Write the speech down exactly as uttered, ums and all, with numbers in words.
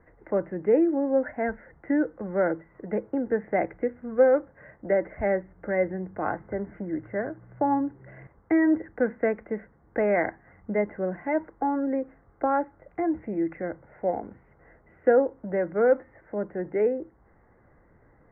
For today we will have two verbs, the imperfective verb that has present, past and future forms, and perfective pair that will have only past and future forms. So the verbs for today